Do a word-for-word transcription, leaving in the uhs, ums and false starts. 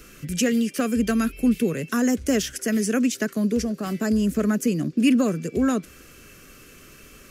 w dzielnicowych domach kultury, ale też chcemy zrobić taką dużą kampanię informacyjną. Billboardy, ulotki.